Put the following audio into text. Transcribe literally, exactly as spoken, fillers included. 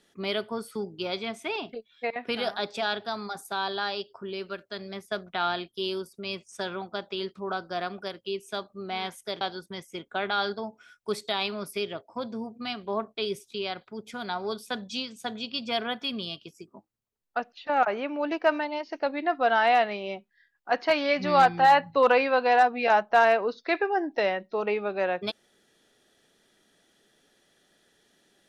में रखो, सूख गया जैसे। ठीक है। फिर हाँ। अचार का मसाला एक खुले बर्तन में सब डाल के, उसमें सरसों का तेल थोड़ा गरम करके सब हम्म। मैश कर बाद उसमें सिरका डाल दो। कुछ टाइम उसे रखो धूप में, बहुत टेस्टी यार, पूछो ना, वो सब्जी सब्जी की जरूरत ही नहीं है किसी को। अच्छा, ये मूली का मैंने ऐसे कभी ना बनाया नहीं है। अच्छा, ये जो आता है हम्म। तोरई वगैरह भी आता है, उसके भी बनते हैं तोरई वगैरह के?